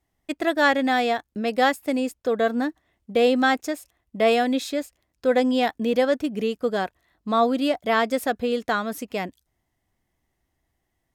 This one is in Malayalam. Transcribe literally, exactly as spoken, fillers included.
ചിത്രകാരനായ മെഗാസ്തനീസ് തുടർന്ന് ഡെയ്മാച്ചസ്, ഡയോനിഷ്യസ് തുടങ്ങിയ നിരവധി ഗ്രീക്കുകാർ മൗര്യ രാജസഭയിൽ താമസിക്കാൻ